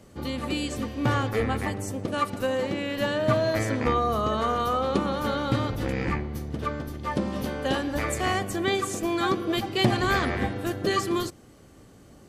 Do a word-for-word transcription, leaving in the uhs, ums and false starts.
Devisen mag immer Fetzenkraft für jedes Mal. Dann wird Zeit zum Essen und mit Kindern haben. Für das muss